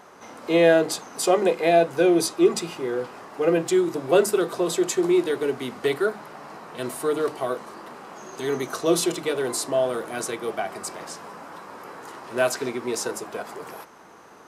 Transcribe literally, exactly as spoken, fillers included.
And so I'm going to add those into here. What I'm going to do, the ones that are closer to me, they're going to be bigger and further apart. They're going to be closer together and smaller as they go back in space. And that's going to give me a sense of depth with that.